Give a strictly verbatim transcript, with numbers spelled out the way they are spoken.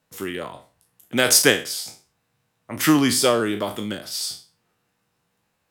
for y'all. And that stinks. I'm truly sorry about the mess.